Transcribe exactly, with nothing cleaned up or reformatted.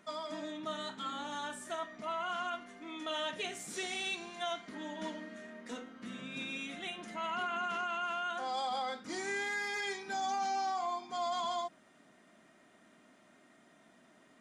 Umaasa pang magising ako kapiling ka.